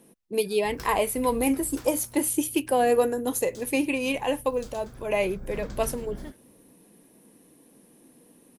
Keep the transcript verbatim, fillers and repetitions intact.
me llevan a ese momento así específico de cuando, no sé, me fui a inscribir a la facultad por ahí, pero pasó mucho.